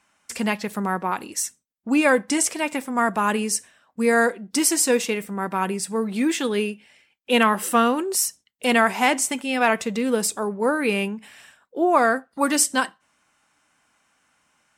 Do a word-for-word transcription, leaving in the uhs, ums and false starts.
disconnected from our bodies. We are disconnected from our bodies. We are disassociated from our bodies. We're usually in our phones, in our heads, thinking about our to-do list or worrying, or we're just not